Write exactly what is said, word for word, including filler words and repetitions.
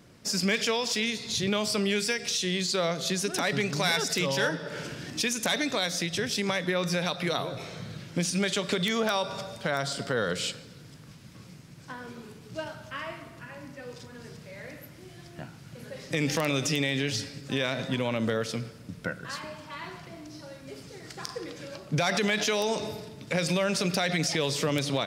Missus Mitchell, she, she knows some music. She's, uh, she's a typing class teacher. She's a typing class teacher. She might be able to help you out. Missus Mitchell, could you help Pastor Parrish? Um, well, I, I don't want to embarrass him. Yeah. In front of the teenagers? Yeah, you don't want to embarrass them? Embarrass. I have been showing Mister Doctor Mitchell. Doctor Mitchell has learned some typing skills from his wife.